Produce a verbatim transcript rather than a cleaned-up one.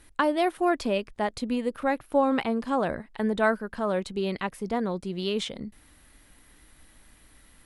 I therefore take that to be the correct form and color, and the darker color to be an accidental deviation.